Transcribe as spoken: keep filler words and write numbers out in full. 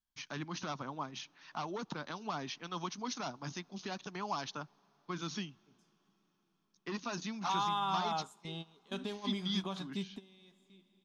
Aí ele mostrava, é um as. A outra é um as. Eu não vou te mostrar, mas tem que confiar que também é um as, tá? Coisa assim. Ele fazia um videozinho ah, mais... sim. Eu tenho um amigo que gosta de ter esse,